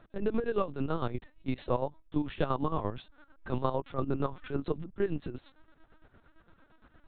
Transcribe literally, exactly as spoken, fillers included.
In the middle of the night he saw two shamars come out from the nostrils of the princess.